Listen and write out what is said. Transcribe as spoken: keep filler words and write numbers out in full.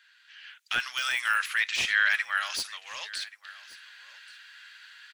unwilling or afraid to share anywhere else in the world.